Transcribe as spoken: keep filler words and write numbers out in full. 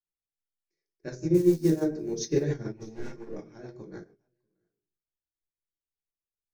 تصمیم میگیرد مشکل همدیگر را حل کنند.